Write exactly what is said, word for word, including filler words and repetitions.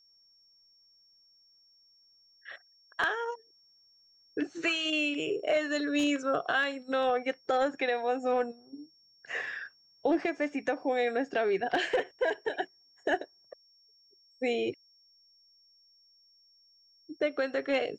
Ah, sí, es el mismo. Ay, no, que todos queremos un, un jefecito joven en nuestra vida. Sí, te cuento que